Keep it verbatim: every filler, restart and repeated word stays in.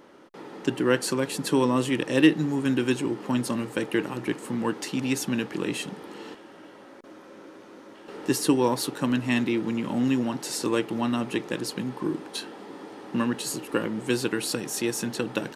The Direct Selection tool allows you to edit and move individual points on a vectored object for more tedious manipulation. This tool will also come in handy when you only want to select one object that has been grouped. Remember to subscribe and visit our site C S Intel dot com.